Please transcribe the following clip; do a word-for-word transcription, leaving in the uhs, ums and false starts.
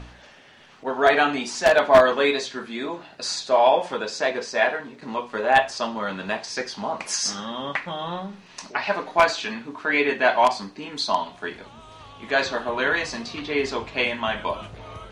We're right on the set of our latest review, a stall for the Sega Saturn. You can look for that somewhere in the next six months. Uh-huh. I have a question. Who created that awesome theme song for you? You guys are hilarious, and T J is okay in my book.